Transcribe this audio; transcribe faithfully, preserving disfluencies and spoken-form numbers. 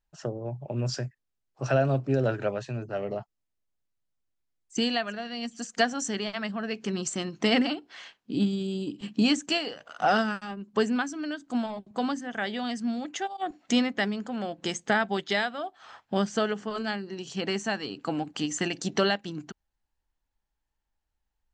o, o no sé. Ojalá no pida las grabaciones, la verdad. Sí, la verdad en estos casos sería mejor de que ni se entere y, y es que ah, pues más o menos como, como ese rayón es mucho, tiene también como que está abollado o solo fue una ligereza de como que se le quitó la pintura.